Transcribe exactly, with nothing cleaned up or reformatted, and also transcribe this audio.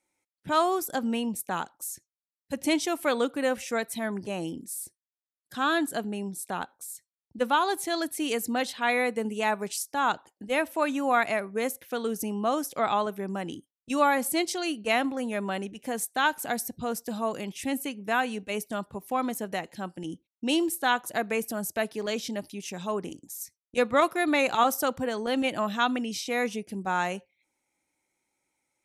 Pros of meme stocks. Potential for lucrative short-term gains. Cons of meme stocks. The volatility is much higher than the average stock, therefore you are at risk for losing most or all of your money. You are essentially gambling your money because stocks are supposed to hold intrinsic value based on performance of that company. Meme stocks are based on speculation of future holdings. Your broker may also put a limit on how many shares you can buy.